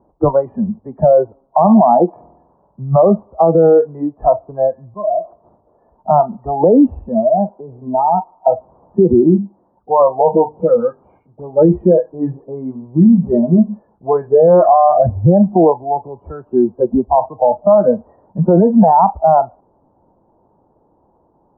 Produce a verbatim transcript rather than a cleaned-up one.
Galatians, because unlike most other New Testament books, um, Galatia is not a city or a local church. Galatia is a region where there are a handful of local churches that the Apostle Paul started. And so this map, um,